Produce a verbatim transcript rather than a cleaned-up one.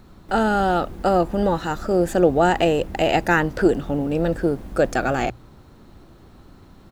เอ่อเอ่อคุณหมอคะคือสรุปว่าไอไออาการผื่นของหนูนี่มันคือเกิดจากอะไร